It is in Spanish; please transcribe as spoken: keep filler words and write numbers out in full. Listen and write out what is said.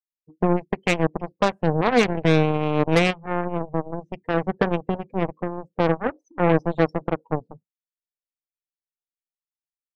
Tú viste que hay otros pases, ¿no? El de Lego, el de música, ¿eso también tiene que ver con Star Wars? ¿O eso ya es otra cosa?